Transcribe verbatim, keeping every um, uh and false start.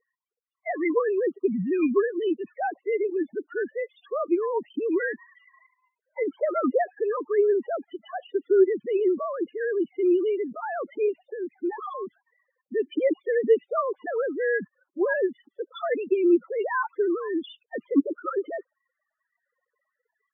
Everyone was exuberantly disgusted. It was the perfect twelve-year-old humor. And several guests could not bring themselves to touch the food as they involuntarily simulated vile tastes and smells. The pièce de résistance, however, was the party game we played after lunch, a simple contest